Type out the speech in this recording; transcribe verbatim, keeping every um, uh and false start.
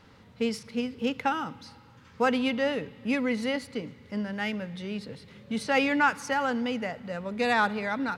He's, he, he comes. What do you do? You resist him in the name of Jesus. You say, you're not selling me that devil. Get out here. I'm not